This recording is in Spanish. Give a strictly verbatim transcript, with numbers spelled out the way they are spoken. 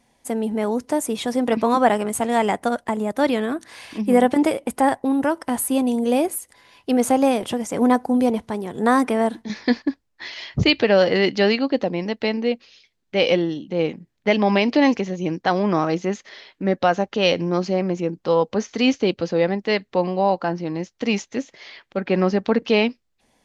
en mis me gustas y yo siempre pongo para que me salga aleato- aleatorio, ¿no? Y de Ujú. repente está un rock así en inglés y me sale, yo qué sé, una cumbia en español, nada que ver. Sí, pero eh, yo digo que también depende de el- de- del momento en el que se sienta uno. A veces me pasa que, no sé, me siento pues triste y pues obviamente pongo canciones tristes porque no sé por qué.